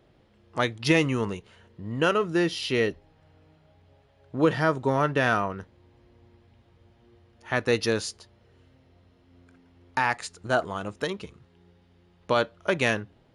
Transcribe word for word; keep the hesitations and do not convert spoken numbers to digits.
Like, genuinely, none of this shit would have gone down had they just axed that line of thinking. But again,